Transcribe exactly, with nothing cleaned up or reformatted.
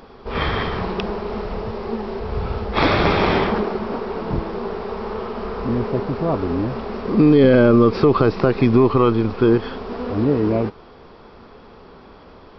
Nie jest taki słaby, nie? Nie, no słuchaj, z takich dwóch rodzin tych. Nie, ja...